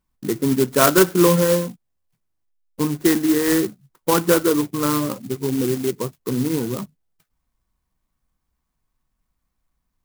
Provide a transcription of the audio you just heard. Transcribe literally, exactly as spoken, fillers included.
लेकिन जो ज्यादा स्लो है उनके लिए बहुत ज्यादा रुकना देखो मेरे लिए पॉसिबल नहीं होगा।